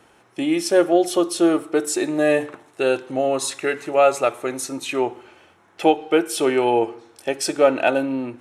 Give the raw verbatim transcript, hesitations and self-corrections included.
These have all sorts of bits in there that more security wise, like for instance your torque bits or your hexagon Allen